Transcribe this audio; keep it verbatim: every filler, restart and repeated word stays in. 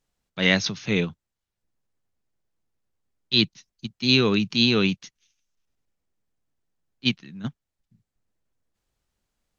Payaso feo. It, it, tío, it, tío, it, it, ¿no?